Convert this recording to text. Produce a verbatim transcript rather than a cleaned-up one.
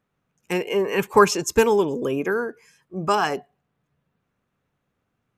And, and of course, it's been a little later, but